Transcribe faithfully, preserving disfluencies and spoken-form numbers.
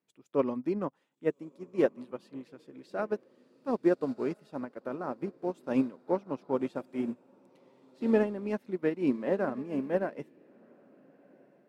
στο Λονδίνο για την κηδεία της βασίλισσας Ελισάβετ, τα οποία τον βοήθησαν να καταλάβει πώς θα είναι ο κόσμος χωρίς αυτήν. Σήμερα είναι μια θλιβερή ημέρα, μια ημέρα